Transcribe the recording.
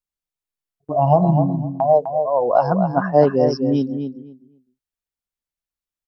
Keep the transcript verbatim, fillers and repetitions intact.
وأهم حاجة اه وأهم حاجة يا زميلي